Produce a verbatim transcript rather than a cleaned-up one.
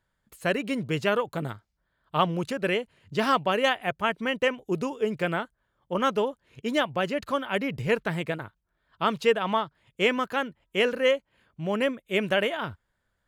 ᱥᱟᱹᱨᱤᱜᱮᱧ ᱵᱮᱡᱟᱨᱚᱜ ᱠᱟᱱᱟ ! ᱟᱢ ᱢᱩᱪᱟᱹᱫ ᱨᱮ ᱡᱟᱦᱟᱸ ᱵᱟᱨᱭᱟ ᱮᱹᱯᱟᱨᱴᱢᱮᱱᱴ ᱮᱢ ᱩᱫᱩᱜ ᱟᱹᱧ ᱠᱟᱱᱟ ᱚᱱᱟ ᱫᱚ ᱤᱧᱟᱹᱜ ᱵᱟᱡᱮᱴ ᱠᱷᱚᱱ ᱟᱹᱰᱤ ᱰᱷᱮᱨ ᱛᱟᱦᱮᱸ ᱠᱟᱱᱟ ᱾ ᱟᱢ ᱪᱮᱫ ᱟᱢᱟᱜ ᱮᱢ ᱟᱠᱟᱱ ᱮᱞ ᱨᱮ ᱢᱚᱱᱮᱢ ᱮᱢ ᱫᱟᱲᱮᱭᱟᱜᱼᱟ ?